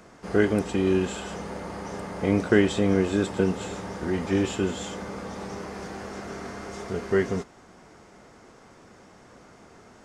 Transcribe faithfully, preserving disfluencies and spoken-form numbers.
frequency is increasing resistance reduces the frequency.